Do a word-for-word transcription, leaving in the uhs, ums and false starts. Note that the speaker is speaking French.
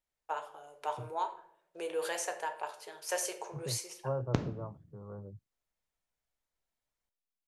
par, heu, par mois, mais le reste, ça t'appartient. Ça, c'est cool OK. aussi ça. Ouais, ça c'est bien parce que ouais, ouais.